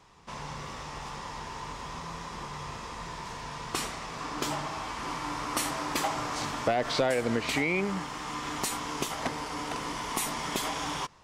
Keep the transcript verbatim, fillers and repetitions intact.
Back side of the machine.